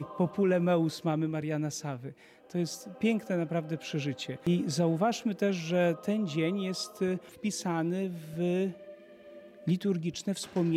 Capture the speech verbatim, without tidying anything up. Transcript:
Popule Meus mamy Mariana Sawy. To jest piękne naprawdę przeżycie. I zauważmy też, że ten dzień jest wpisany w liturgiczne wspomnienie